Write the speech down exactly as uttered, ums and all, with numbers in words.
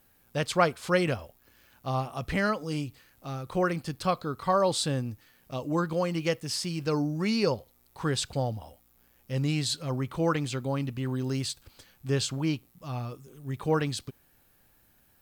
That's right, Fredo. Uh, apparently, uh, according to Tucker Carlson, uh, we're going to get to see the real Chris Cuomo. And these uh, recordings are going to be released this week. Uh, recordings